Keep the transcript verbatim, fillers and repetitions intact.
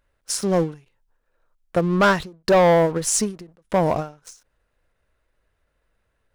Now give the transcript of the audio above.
Slowly, the mighty door receded before us.